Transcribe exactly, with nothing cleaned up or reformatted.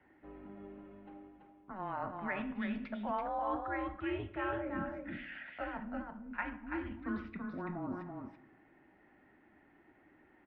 Oh, great, great, oh, great, great, guys. Uh, uh, I, I, first and foremost,